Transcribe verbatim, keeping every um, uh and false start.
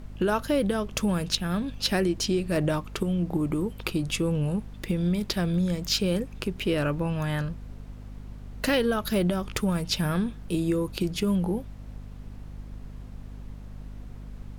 Loka dog tuacham, chali tiga dog tungudu, kijungu, pimita mia chiel, kipiera bongwen. Kai loka dog tuacham, iyo kijungu,